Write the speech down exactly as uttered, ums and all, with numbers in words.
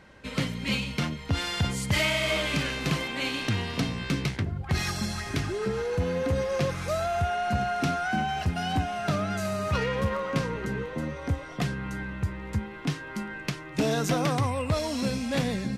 There's a lonely man